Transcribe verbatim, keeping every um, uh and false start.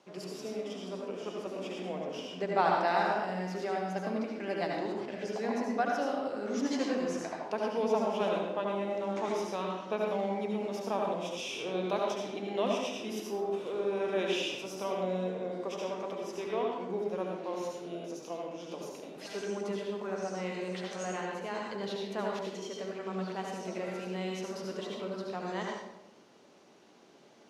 Dyskusyjnie proszę zaprosić młodzież. Debata z udziałem znakomitych prelegentów, reprezentujących bardzo różne środowiska. Takie było założenie. Pani Janina Ochojska pewną niepełnosprawność, tak, czyli inność, biskup Ryś ze strony Kościoła katolickiego, główny radny Polski ze strony żydowskiej. Wśród młodzieży w ogóle panuje większa tolerancja. Nasze liceum szczyci się tym, że mamy klasy integracyjne i są osoby też niepełnosprawne.